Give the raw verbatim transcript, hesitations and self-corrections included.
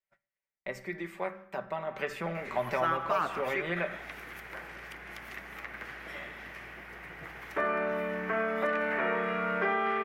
Est-ce que des fois, t'as pas l'impression, quand t'es en vacances sur une île...